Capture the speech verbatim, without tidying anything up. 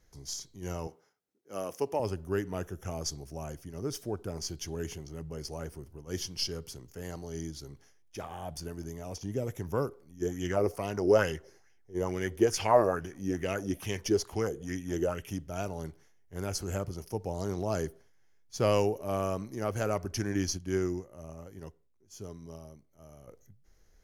You know, uh, football is a great microcosm of life. You know, there's fourth down situations in everybody's life with relationships and families and jobs and everything else. You got to convert. You, you got to find a way. You know, when it gets hard, you got you can't just quit. You you got to keep battling, and that's what happens in football and in life. So, um, you know, I've had opportunities to do, uh, you know, some uh, uh,